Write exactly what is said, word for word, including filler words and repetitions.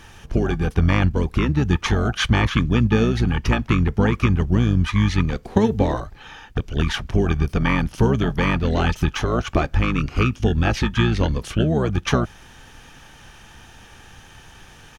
Reported that the man broke into the church, smashing windows and attempting to break into rooms using a crowbar. The police reported that the man further vandalized the church by painting hateful messages on the floor of the church.